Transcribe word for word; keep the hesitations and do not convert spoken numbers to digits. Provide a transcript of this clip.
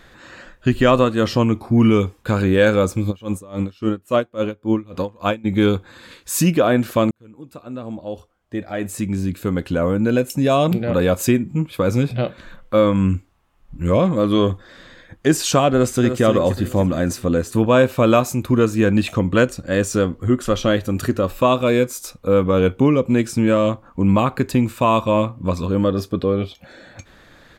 Ricciardo hat ja schon eine coole Karriere, das muss man schon sagen, eine schöne Zeit bei Red Bull, hat auch einige Siege einfahren können, unter anderem auch den einzigen Sieg für McLaren in den letzten Jahren ja. oder Jahrzehnten, ich weiß nicht. Ja, ähm, ja also ist schade, dass der Ricciardo auch die Formel eins verlässt. Wobei, verlassen tut er sie ja nicht komplett. Er ist ja höchstwahrscheinlich dann dritter Fahrer jetzt äh, bei Red Bull ab nächstem Jahr und Marketingfahrer, was auch immer das bedeutet.